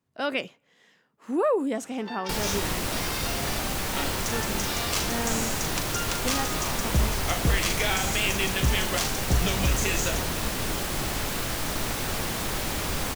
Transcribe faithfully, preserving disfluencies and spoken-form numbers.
Okay. Woo, jeg skal have en pause. Jeg vil... Okay. Um, det her... I pray to God, man in the mirror. No one tears up.